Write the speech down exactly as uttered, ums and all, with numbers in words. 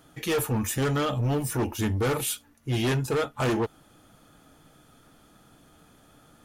La sèquia funciona amb un flux invers i hi entra aigua.